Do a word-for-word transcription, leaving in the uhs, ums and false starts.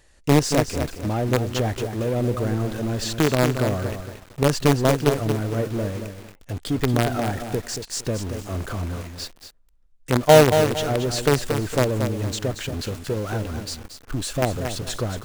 In a second, my little jacket lay on the ground, and I stood on guard, resting lightly on my right leg, and keeping my eye fixed steadily on Conrady's. In all of which I was faithfully following the instructions of Phil Adams, whose father subscribed